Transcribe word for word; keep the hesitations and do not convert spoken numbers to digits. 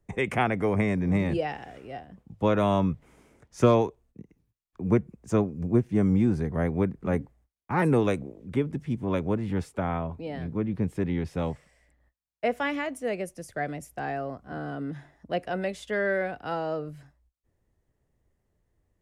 It kind of go hand in hand. Yeah, yeah. But um, so with so with your music, right? What like I know, like give the people like what is your style? Yeah. Like, what do you consider yourself? If I had to, I guess, describe my style, um, like a mixture of